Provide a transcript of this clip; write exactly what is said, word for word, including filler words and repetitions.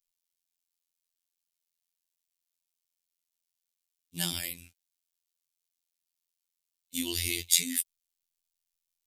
nine. You will hear two